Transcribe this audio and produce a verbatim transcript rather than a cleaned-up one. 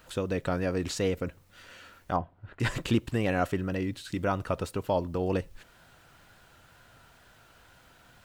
Så det kan jag väl se för ja, klippningen i den här filmen är ju ibland katastrofalt dålig.